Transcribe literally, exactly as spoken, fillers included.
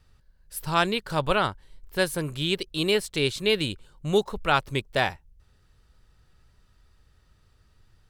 स्थानी खबरां ते संगीत इ'नें स्टेशनें दी मुक्ख प्राथमिकता ऐ।